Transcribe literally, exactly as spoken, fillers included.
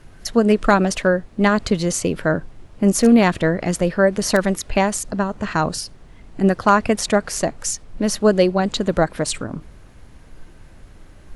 when they promised her not to deceive her. And soon after, as they heard the servants pass about the house, and the clock had struck six, Miss Woodley went to the breakfast-room.